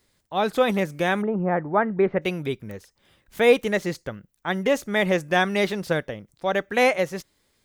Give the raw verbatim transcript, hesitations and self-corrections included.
Also, in his gambling, he had one besetting weakness: faith in a system, and this made his damnation certain. For a play, a system